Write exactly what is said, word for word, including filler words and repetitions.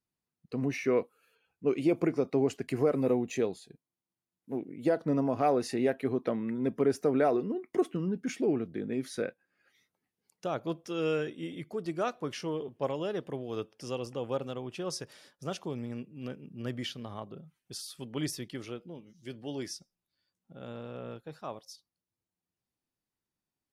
Тому що ну, є приклад того ж таки Вернера у Челсі. Ну, як не намагалися, як його там не переставляли, ну просто ну, не пішло у людини і все. Так, от е, і, і Коді Гакпо, якщо паралелі проводити, ти зараз дав Вернера у Челсі, знаєш, кого він мені найбільше нагадує? Із футболістів, які вже ну, відбулися. Е, Кай Хаверц.